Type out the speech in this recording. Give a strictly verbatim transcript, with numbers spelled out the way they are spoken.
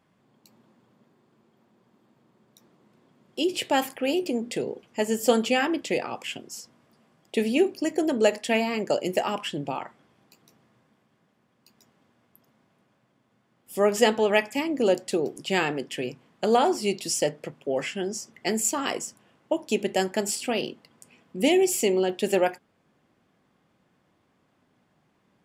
Each path creating tool has its own geometry options. To view, click on the black triangle in the option bar. For example, rectangular tool geometry allows you to set proportions and size or keep it unconstrained, very similar to the rectangular